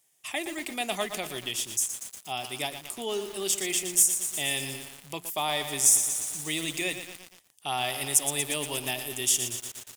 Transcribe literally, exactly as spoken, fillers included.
highly recommend the hardcover editions. Uh, they got cool illustrations, and book five is really good, uh, and it's only available in that edition.